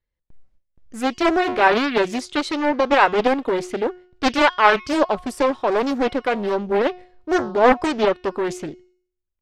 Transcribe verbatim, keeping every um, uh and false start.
যেতিয়া মই গাড়ীৰ ৰেজিষ্ট্ৰেশ্যনৰ বাবে আৱেদন কৰিছিলো তেতিয়া আৰ টি অ' অফিচৰ সলনি হৈ থকা নিয়মবোৰে মোক বৰকৈ বিৰক্ত কৰিছিল।